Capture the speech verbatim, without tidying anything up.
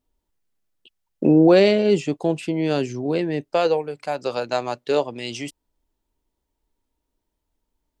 Ouais, je continue à jouer, mais pas dans le cadre d'amateur, mais juste